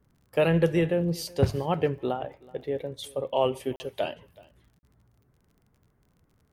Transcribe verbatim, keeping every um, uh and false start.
Current adherence does not imply adherence for all future time.